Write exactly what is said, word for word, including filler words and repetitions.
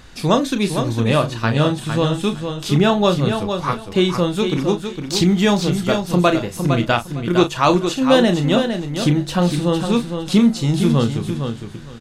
중앙 수비수 부분에요. 장현수 선수, 김영권 선수, 곽태희 선수, 그리고 김주영 선수가 선발이 됐습니다. 그리고 좌우 측면에는요, 김창수 선수, 김진수 선수.